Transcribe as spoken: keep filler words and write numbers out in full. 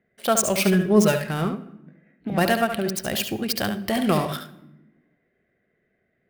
das auch schon in Osaka. Wobei, da war, glaube ich, zweispurig dann dennoch